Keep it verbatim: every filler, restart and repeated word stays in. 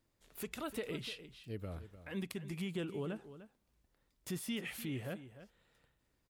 فكرته إيش؟ عندك الدقيقة الأولى تسيح فيها